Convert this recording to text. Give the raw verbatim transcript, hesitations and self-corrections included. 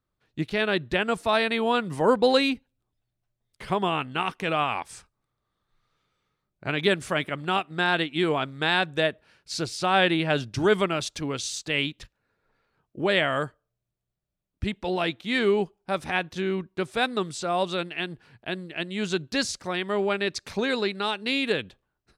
You can't identify anyone verbally? Come on, knock it off. And again, Frank, I'm not mad at you. I'm mad that society has driven us to a state where people like you have had to defend themselves and, and, and, and use a disclaimer when it's clearly not needed.